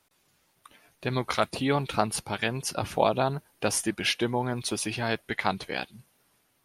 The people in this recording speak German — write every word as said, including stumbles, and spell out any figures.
Demokratie und Transparenz erfordern, dass die Bestimmungen zur Sicherheit bekannt werden.